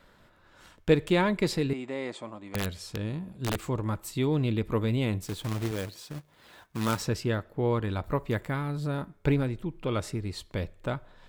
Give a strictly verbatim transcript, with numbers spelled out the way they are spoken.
Perché anche se le idee sono diverse, le formazioni e le provenienze sono diverse, ma se si ha a cuore la propria casa, prima di tutto la si rispetta